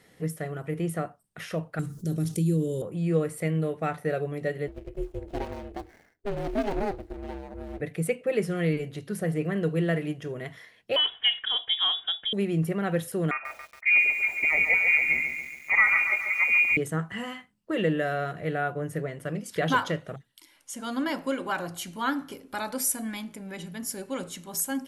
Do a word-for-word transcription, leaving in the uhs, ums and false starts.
Questa è una pretesa sciocca da parte io io essendo parte della comunità delle perché se quelle sono le leggi e tu stai seguendo quella religione e vivi insieme a una persona chiesa, eh, quella è la è la conseguenza. Mi dispiace, Ma accettala. secondo me quello, guarda, ci può anche, paradossalmente invece penso che quello ci possa anche